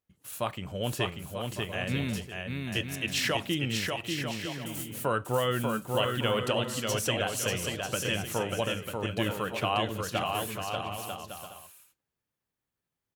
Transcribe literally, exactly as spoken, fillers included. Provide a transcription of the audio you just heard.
fucking haunting, fucking haunting, and, mm, and mm, it's it's shocking, it's, it's shocking, shocking for a grown, for a grown like, you know, adult, you know, to see that scene, but then for what it for it do for a child, for a child, and stuff.